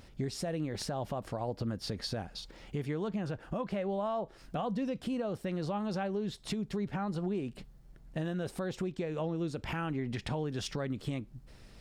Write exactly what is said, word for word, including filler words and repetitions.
you're setting yourself up for ultimate success. If you're looking at, say, okay, well, I'll I'll do the keto thing as long as I lose two, three pounds a week, and then the first week you only lose a pound, you're just totally destroyed and you can't